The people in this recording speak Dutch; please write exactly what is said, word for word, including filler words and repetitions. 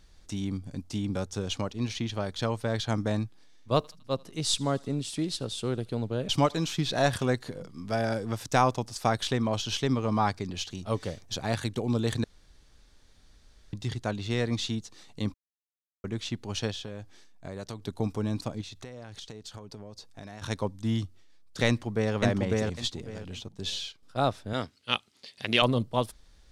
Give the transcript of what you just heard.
team, een team dat uh, Smart Industries, waar ik zelf werkzaam ben. Wat, wat is Smart Industries? Oh, sorry dat ik je onderbreek. Smart Industries is eigenlijk, wij, we vertalen het altijd vaak slim als de slimmere maakindustrie. Oké. Okay. Dus eigenlijk de onderliggende digitalisering ziet in productieprocessen, uh, dat ook de component van I C T eigenlijk steeds groter wordt. En eigenlijk op die trend proberen wij mee te investeren. Dus dat is gaaf, ja. ja. En die andere platform